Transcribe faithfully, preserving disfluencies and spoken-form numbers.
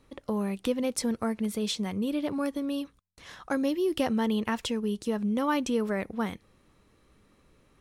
or given it to an organization that needed it more than me. Or maybe you get money and after a week you have no idea where it went.